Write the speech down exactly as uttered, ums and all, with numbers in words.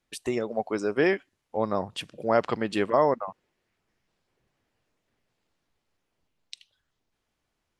Tem alguma coisa a ver ou não? Tipo, com época medieval ou não?